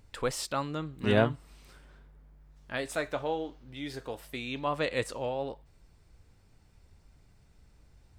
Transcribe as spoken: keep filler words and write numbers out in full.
twist on them. You yeah. know? It's like the whole musical theme of it. It's all